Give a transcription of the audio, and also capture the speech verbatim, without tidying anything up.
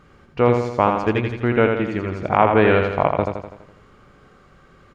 Das waren Zwillingsbrüder, die sie um das Erbe ihres Vaters